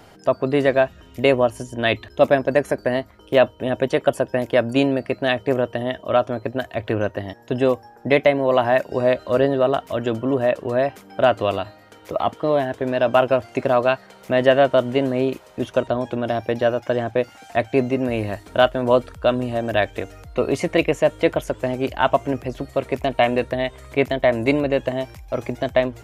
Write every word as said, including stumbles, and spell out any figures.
तो आपको दी जाएगा डे वर्सेस नाइट। तो आप यहाँ पे देख सकते हैं कि आप यहाँ पे चेक कर सकते हैं कि आप दिन में कितना एक्टिव रहते हैं और रात में कितना एक्टिव रहते हैं। तो जो डे टाइम वाला है वो है ऑरेंज वाला और जो ब्लू है वो है रात वाला। तो आपको यहाँ पे मेरा बार ग्राफ दिख रहा होगा, मैं ज़्यादातर दिन में ही यूज़ करता हूँ, तो मेरा यहाँ पे ज़्यादातर यहाँ पे एक्टिव दिन में ही है, रात में बहुत कम ही है मेरा एक्टिव। तो इसी तरीके से आप चेक कर सकते हैं कि आप अपने फेसबुक पर कितना टाइम देते हैं, कितना टाइम दिन में देते हैं और कितना टाइम